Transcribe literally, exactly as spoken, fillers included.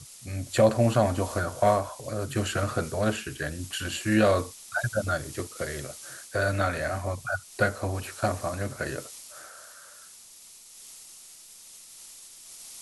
嗯，交通上就很花，呃，就省很多的时间，你只需要待在那里就可以了，待在那里，然后带带客户去看房就可以了。